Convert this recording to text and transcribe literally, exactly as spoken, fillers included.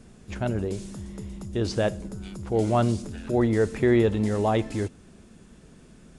Trinity is that for one four-year period in your life, you're